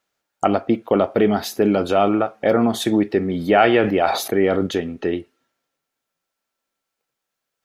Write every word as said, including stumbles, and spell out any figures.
Alla piccola prima stella gialla erano seguite migliaia di astri argentei.